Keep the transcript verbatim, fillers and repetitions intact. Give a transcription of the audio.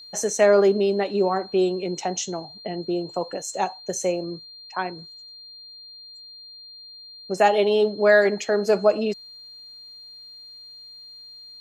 necessarily mean that you aren't being intentional and being focused at the same time. Was that anywhere in terms of what you